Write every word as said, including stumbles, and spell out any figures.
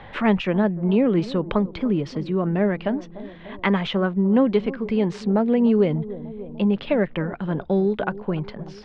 French are not nearly so punctilious as you Americans, and I shall have no difficulty in smuggling you in, in the character of an old acquaintance."